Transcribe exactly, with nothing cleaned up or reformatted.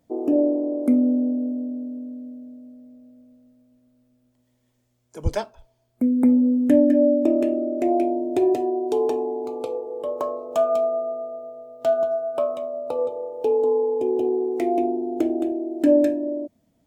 Double tap.